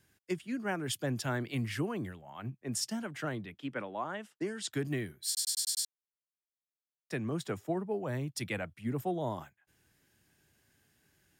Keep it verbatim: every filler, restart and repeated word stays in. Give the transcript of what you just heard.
If you'd rather spend time enjoying your lawn instead of trying to keep it alive, there's good news. And most affordable way to get a beautiful lawn.